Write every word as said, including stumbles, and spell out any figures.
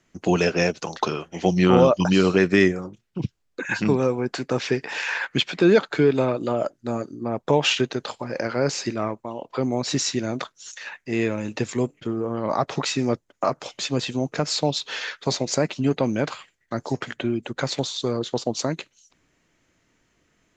pour les rêves, donc euh, il vaut mieux, Ouais, vaut mieux rêver, hein. ouais, ouais, tout à fait. Mais je peux te dire que la, la, la, la Porsche G T trois R S, il a bah, vraiment six cylindres et euh, il développe euh, approxima- approximativement quatre cent soixante-cinq newton-mètres, un couple de, de quatre cent soixante-cinq.